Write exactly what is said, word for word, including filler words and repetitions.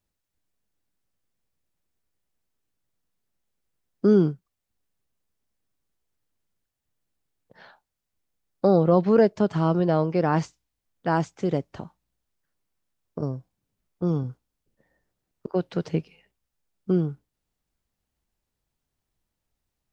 응. 어, 러브레터 다음에 나온 게 라스, 라스트 레터. 어, 응. 그것도 되게, 응.